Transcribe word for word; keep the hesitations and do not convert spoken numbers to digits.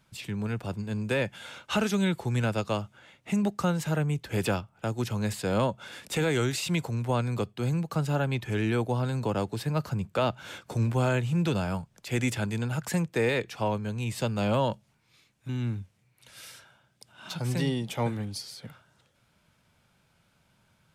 질문을 받았는데 하루 종일 고민하다가 행복한 사람이 되자라고 정했어요. 제가 열심히 공부하는 것도 행복한 사람이 되려고 하는 거라고 생각하니까 공부할 힘도 나요. 제디 잔디는 학생 때 좌우명이 있었나요? 음, 잔디 학생... 좌우명 있었어요.